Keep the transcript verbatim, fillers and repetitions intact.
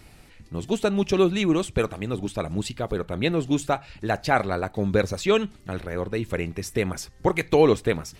Nos gustan mucho los libros, pero también nos gusta la música, pero también nos gusta la charla, la conversación alrededor de diferentes temas, porque todos los temas